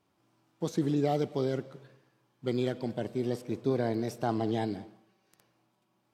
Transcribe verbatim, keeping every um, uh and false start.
posibilidad de poder venir a compartir la Escritura en esta mañana.